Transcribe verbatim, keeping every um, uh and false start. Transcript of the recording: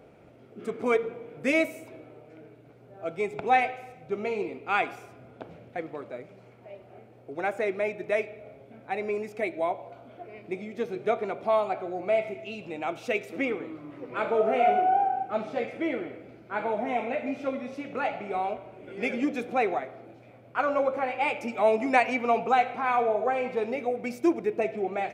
to put this against blacks demeaning ICE. Happy birthday. But when I say made the date, I didn't mean this cakewalk. Nigga, you just a duck in a pond like a romantic evening. I'm Shakespearean. I go ham. I'm Shakespearean. I go ham. Let me show you the shit Black be on. Nigga, you just play right. I don't know what kind of act he on. You not even on Black Power or Ranger. Nigga would be stupid to think you a master.